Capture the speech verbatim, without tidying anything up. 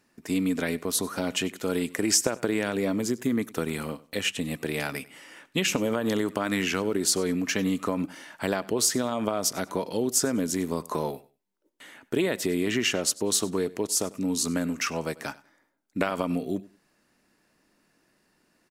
tými, drahí poslucháči, ktorí Krista prijali a medzi tými, ktorí ho ešte neprijali. V dnešnom evanjeliu Pán Ježiš hovorí svojim učeníkom: hľa, posielam vás ako ovce medzi vlkov. Prijatie Ježiša spôsobuje podstatnú zmenu človeka. Dáva mu